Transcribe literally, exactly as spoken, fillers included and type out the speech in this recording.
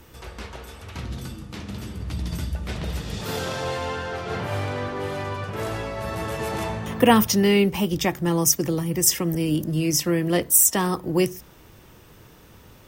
Good afternoon, Peggy Giakoumelos with the latest from the newsroom. Let's start with